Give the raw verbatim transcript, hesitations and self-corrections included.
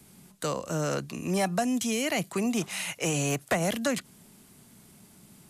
mia bandiera e quindi eh, perdo il